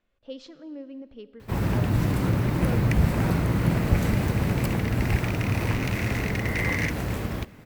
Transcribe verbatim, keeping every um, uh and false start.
Patiently moving the papers forward.